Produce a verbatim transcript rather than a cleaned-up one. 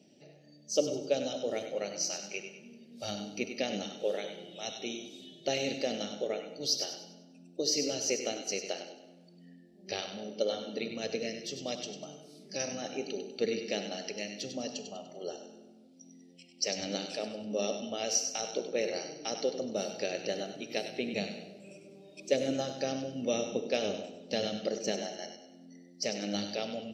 Sembuhkanlah orang-orang sakit, bangkitkanlah orang mati, tahirkanlah orang kusta, usirlah setan-setan. Kamu telah menerima dengan cuma-cuma, karena itu berikanlah dengan cuma-cuma pula. Janganlah kamu membawa emas atau perak atau tembaga dalam ikat pinggang. Janganlah kamu membawa bekal dalam perjalanan. Janganlah kamu